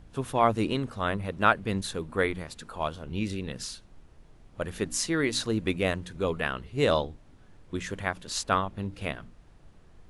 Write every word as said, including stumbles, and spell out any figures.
So far the incline had not been so great as to cause uneasiness, but if it seriously began to go downhill, we should have to stop and camp.